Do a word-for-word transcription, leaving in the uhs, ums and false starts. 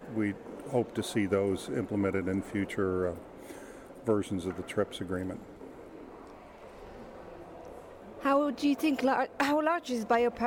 We hope to see those implemented in future uh, versions of the TRIPS agreement. How do you think, lar- how large is biopower